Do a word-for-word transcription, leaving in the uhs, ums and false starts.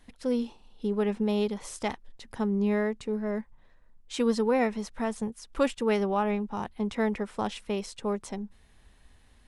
Actually, he would have made a step to come nearer to her. She was aware of his presence, pushed away the watering pot, and turned her flushed face towards him.